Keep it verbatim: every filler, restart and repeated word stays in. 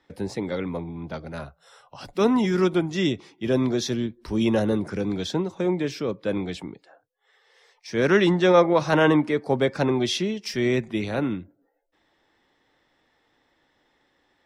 같은 생각을 먹는다거나 어떤 이유로든지 이런 것을 부인하는 그런 것은 허용될 수 없다는 것입니다. 죄를 인정하고 하나님께 고백하는 것이 죄에 대한